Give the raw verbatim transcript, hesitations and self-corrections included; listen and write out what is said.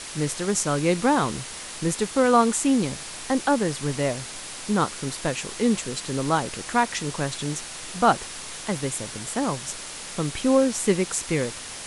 Mister Rasselyer-Brown, Mister Furlong Senior, and others were there, not from special interest in the light or traction questions, but, as they said themselves, from pure civic spirit.